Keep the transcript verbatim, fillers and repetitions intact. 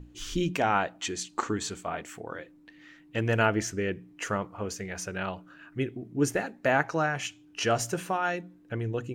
he got just crucified for it. And then obviously they had Trump hosting S N L. I mean, was that backlash justified? I mean, looking